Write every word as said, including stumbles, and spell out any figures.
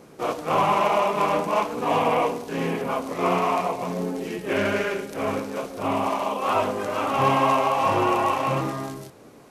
Направо махнул ты, направо, и детка стала.